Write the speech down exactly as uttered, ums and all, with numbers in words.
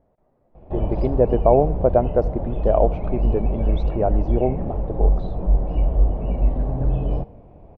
Den Beginn der Bebauung verdankt das Gebiet der aufstrebenden Industrialisierung Magdeburgs.